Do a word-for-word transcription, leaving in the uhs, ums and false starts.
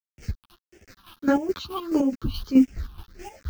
Научные глупости.